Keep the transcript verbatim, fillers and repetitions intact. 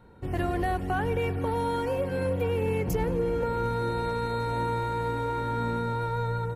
రుణపడిపోయింది జన్మ